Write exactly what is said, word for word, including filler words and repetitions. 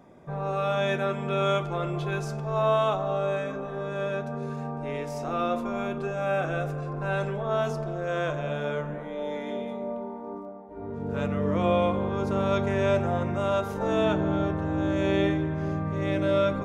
Died under Pontius Pilate, he suffered death and was buried, and rose again on the third day in accordance